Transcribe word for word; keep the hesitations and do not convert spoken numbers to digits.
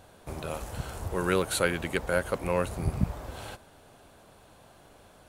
And uh, we're real excited to get back up north and